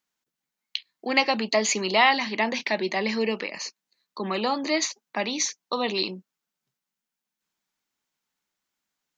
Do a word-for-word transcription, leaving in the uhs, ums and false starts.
Una capital similar a las grandes capitales europeas, como Londres, París o Berlín.